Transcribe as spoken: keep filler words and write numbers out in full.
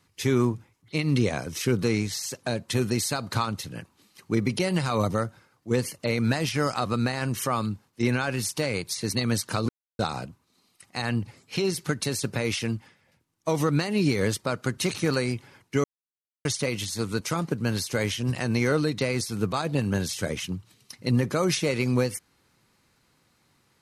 to India, through the, uh, to the subcontinent. We begin, however, with a measure of a man from the United States. His name is Khalil Azad, and his participation over many years, but particularly during the stages of the Trump administration and the early days of the Biden administration, in negotiating with